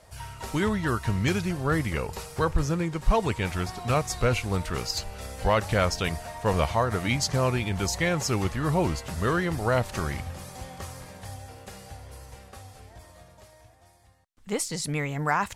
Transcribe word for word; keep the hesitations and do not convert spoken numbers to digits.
We're your community radio, representing the public interest, not special interests. Broadcasting from the heart of East County in Descanso with your host, Miriam Raftery. This is Miriam Raftery.